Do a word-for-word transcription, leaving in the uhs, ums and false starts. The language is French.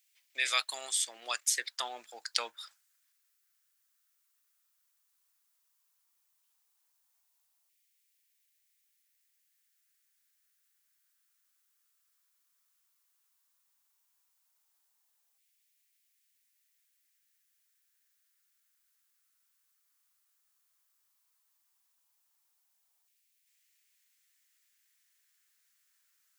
mes vacances au mois de septembre, octobre.